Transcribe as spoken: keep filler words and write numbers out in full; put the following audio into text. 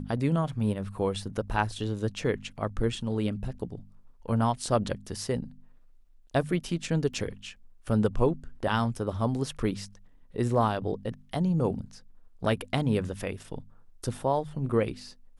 I do not mean, of course, that the pastors of the church are personally impeccable or not subject to sin. Every teacher in the church, from the Pope down to the humblest priest, is liable at any moment, like any of the faithful, to fall from grace